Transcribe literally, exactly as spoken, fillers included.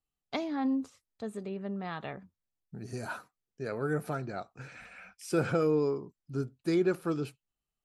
And does it even matter? Yeah. Yeah, we're going to find out. So the data for this